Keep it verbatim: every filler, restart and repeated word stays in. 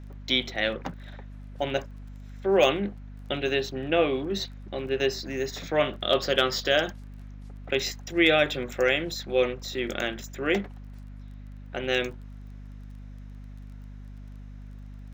detailed. On the front, under this nose, under this this front upside down stair, place three item frames, one, two, and three, and then